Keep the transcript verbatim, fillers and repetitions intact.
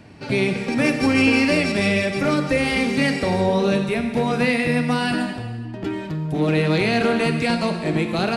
Que me cuide y me protege todo el tiempo de mal. Por el valle roleteando en mi carro.